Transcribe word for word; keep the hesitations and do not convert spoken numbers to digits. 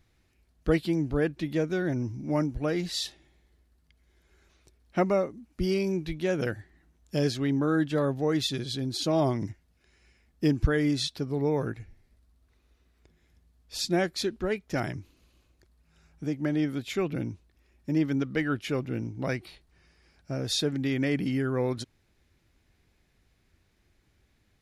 breaking bread together in one place? How about being together as we merge our voices in song, in praise to the Lord? Snacks at break time. I think many of the children, and even the bigger children, like uh, seventy and eighty year olds,